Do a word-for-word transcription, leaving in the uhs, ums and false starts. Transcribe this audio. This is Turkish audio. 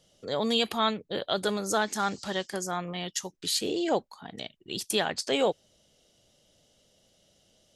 E, Onu yapan e, adamın zaten para kazanmaya çok bir şeyi yok. Hani ihtiyacı da yok.